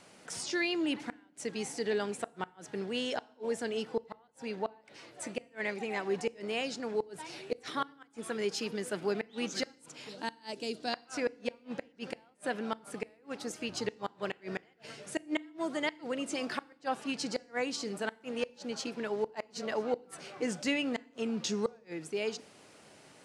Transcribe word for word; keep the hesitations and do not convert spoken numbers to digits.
Extremely proud to be stood alongside my husband. We are always on equal parts. We work together in everything that we do. And the Asian Awards is highlighting some of the achievements of women. We just uh, gave birth to a young baby girl seven months ago, which was featured in One Born Every Minute. So now more than ever, we need to encourage our future generations. And I think the Asian Achievement Award, Asian Awards is doing that in droves. The Asian